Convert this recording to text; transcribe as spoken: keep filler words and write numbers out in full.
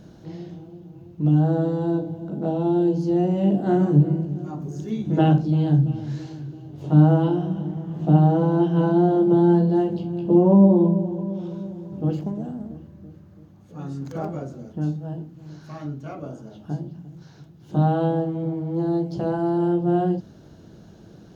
mặc bao dễ ăn mặc gì à fa fahamalakhu rồi không đó fantabaza fantabaza fantabaza